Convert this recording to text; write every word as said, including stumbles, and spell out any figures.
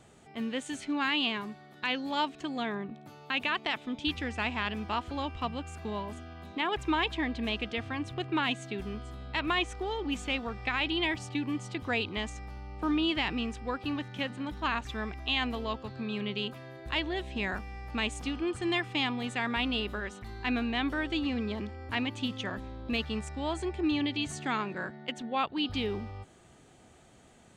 And this is who I am. I love to learn. I got that from teachers I had in Buffalo Public Schools. Now it's my turn to make a difference with my students. At my school, we say we're guiding our students to greatness. For me, that means working with kids in the classroom and the local community. I live here. My students and their families are my neighbors. I'm a member of the union. I'm a teacher, making schools and communities stronger. It's what we do.